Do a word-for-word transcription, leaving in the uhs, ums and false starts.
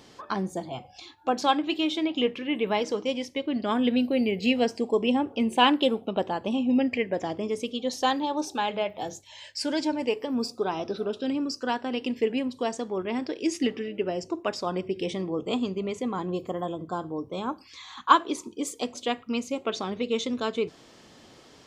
Answer है। Personification एक literary device होती है जिसपे कोई नॉन लिविंग कोई निर्जीव वस्तु को भी हम इंसान के रूप में बताते हैं, ह्यूमन ट्रेट बताते हैं। जैसे कि जो सन है वो स्माइल्ड एट अस, सूरज हमें देखकर मुस्कुराया, तो सूरज तो नहीं मुस्कुराता लेकिन फिर भी हम उसको ऐसा बोल रहे हैं, तो इस लिटरेरी डिवाइस को पर्सोनिफिकेशन बोलते हैं। हिंदी में से मानवीयकरण अलंकार बोलते हैं। आप इस इस एक्सट्रैक्ट में से पर्सोनिफिकेशन का जो